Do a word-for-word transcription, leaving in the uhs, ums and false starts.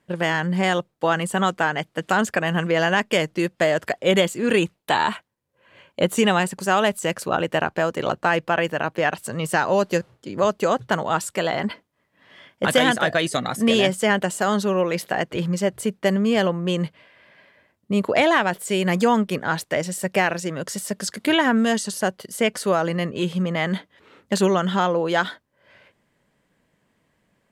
hirveän helppoa, niin sanotaan, että Tanskainenhan vielä näkee tyyppejä, jotka edes yrittää. Että siinä vaiheessa, kun sä olet seksuaaliterapeutilla tai pariterapiassa, niin sä oot jo, oot jo ottanut askeleen. Et aika, sehän, is, aika ison askeleen. Niin, sehän tässä on surullista, että ihmiset sitten mieluummin niin kuin elävät siinä jonkinasteisessa kärsimyksessä, koska kyllähän myös, jos sä oot seksuaalinen ihminen ja sulla on haluja,